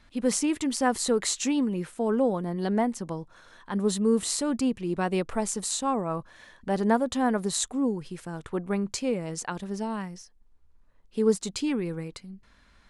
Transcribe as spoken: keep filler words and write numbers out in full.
He perceived himself so extremely forlorn and lamentable, and was moved so deeply by the oppressive sorrow, that another turn of the screw, he felt, would bring tears out of his eyes. He was deteriorating.